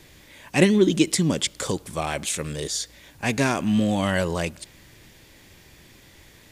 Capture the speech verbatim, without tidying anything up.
I didn't really get too much Coke vibes from this. I got more like